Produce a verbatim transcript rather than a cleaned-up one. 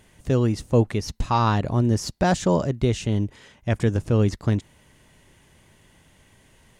Phillies Focus pod on this special edition after the Phillies clinched